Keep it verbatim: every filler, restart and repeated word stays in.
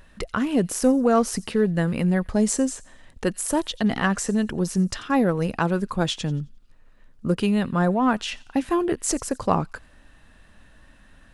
I had so well secured them in their places that such an accident was entirely out of the question. Looking at my watch, I found it six o'clock.